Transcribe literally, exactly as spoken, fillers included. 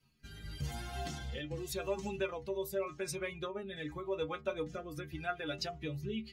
El Borussia Dortmund derrotó dos cero al P S V Eindhoven en el juego de vuelta de octavos de final de la Champions League.